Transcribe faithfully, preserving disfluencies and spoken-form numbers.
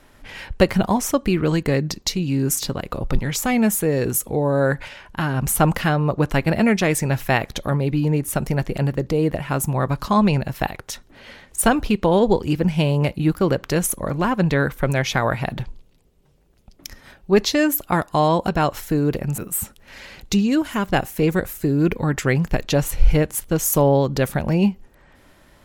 but can also be really good to use to like open your sinuses, or um, some come with like an energizing effect, or maybe you need something at the end of the day that has more of a calming effect. Some people will even hang eucalyptus or lavender from their shower head. Witches are all about food and senses. Do you have that favorite food or drink that just hits the soul differently?